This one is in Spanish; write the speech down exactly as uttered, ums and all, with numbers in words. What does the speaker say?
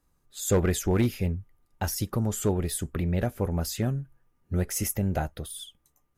Sobre su origen, así como sobre su primera formación, no existen datos.